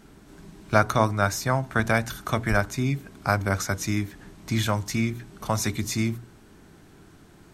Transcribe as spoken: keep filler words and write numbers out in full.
La coordination peut être copulative, adversative, disjonctive, consécutive.